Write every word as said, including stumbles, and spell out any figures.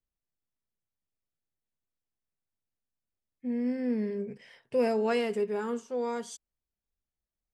嗯，对，我也觉得，比方说。